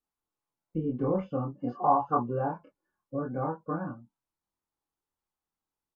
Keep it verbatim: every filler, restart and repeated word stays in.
The dorsum is also black or dark brown.